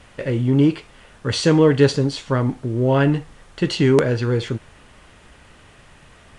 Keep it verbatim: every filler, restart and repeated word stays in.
a unique or similar distance from one to two as there is from